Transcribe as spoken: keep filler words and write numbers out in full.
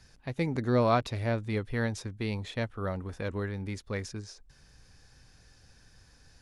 I think the girl ought to have the appearance of being chaperoned with Edward in these places.